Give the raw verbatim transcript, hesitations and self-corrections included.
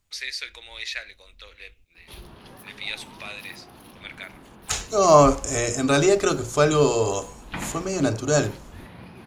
eso y cómo ella le contó, le, le, le pidió a sus padres comer carne. No, eh, en realidad creo que fue algo, fue medio natural.